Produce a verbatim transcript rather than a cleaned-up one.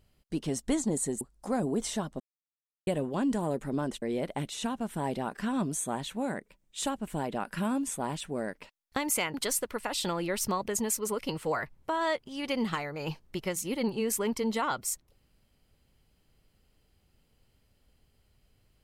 Because businesses grow with Shopify. Get a one dollar per month period at shopify.com slash work. Shopify.com slash work. I'm Sam, just the professional your small business was looking for. But you didn't hire me because you didn't use LinkedIn Jobs.